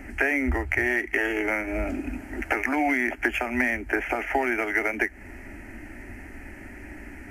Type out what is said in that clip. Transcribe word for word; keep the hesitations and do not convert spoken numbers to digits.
Ritengo che eh, per lui specialmente star fuori dal grande